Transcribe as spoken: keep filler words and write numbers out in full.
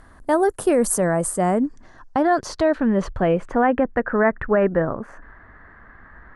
"Now look here, sir," I said. "I don't stir from this place till I get the correct way bills."